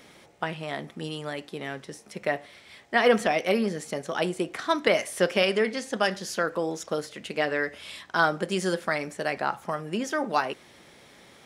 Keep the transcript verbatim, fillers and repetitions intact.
by hand, meaning like, you know, just take a, no, I'm sorry, I didn't use a stencil. I use a compass, okay? They're just a bunch of circles closer together, um, but these are the frames that I got for them. These are white.